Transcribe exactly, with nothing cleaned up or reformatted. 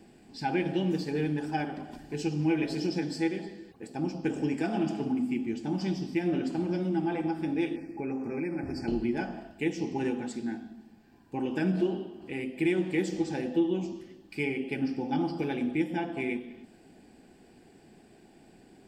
saber dónde se deben dejar esos muebles, esos enseres, estamos perjudicando a nuestro municipio, estamos ensuciándolo, estamos dando una mala imagen de él con los problemas de salubridad que eso puede ocasionar. Por lo tanto, eh, creo que es cosa de todos que, que nos pongamos con la limpieza, que